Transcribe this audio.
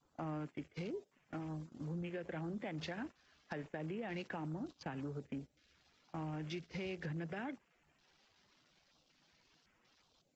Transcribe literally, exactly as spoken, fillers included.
तिथे भूमिगत राहून त्यांच्या हालचाली आणि कामं चालू होती. जिथे घनदाट